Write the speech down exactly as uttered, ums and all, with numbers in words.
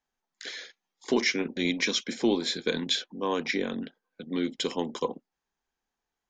Fortunately, just before this event, Ma Jian had moved to Hong Kong.